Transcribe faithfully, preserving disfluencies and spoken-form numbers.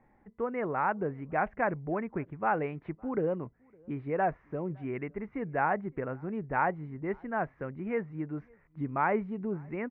de toneladas de gás carbônico equivalente por ano e geração de eletricidade pelas unidades de destinação de resíduos de mais de duzentos